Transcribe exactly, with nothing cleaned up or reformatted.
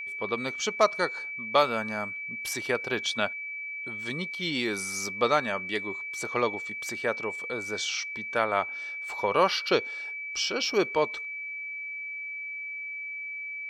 W podobnych przypadkach badania psychiatryczne. Wyniki z badania biegłych psychologów i psychiatrów ze szpitala w Choroszczy przeszły pod